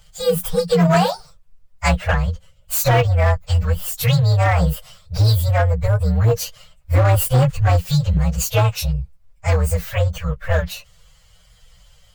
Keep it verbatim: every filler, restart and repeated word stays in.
He is taken away?" I cried, starting up and with streaming eyes, gazing on the building which, though I stamped my feet in my distraction, I was afraid to approach.